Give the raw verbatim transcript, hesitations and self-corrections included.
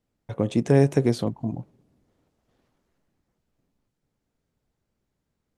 Las conchitas estas que son como...